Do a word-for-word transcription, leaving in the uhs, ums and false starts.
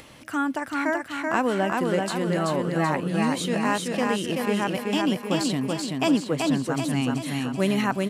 Contact, contact her. I would like to would let like you know that you, that you should ask Kelly if you have any questions, any questions, I'm saying. When you have